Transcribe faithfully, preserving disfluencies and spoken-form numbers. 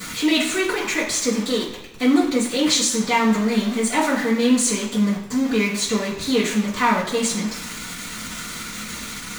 She made frequent trips to the gate, and looked as anxiously down the lane as ever her namesake in the Bluebeard story peered from the tower casement.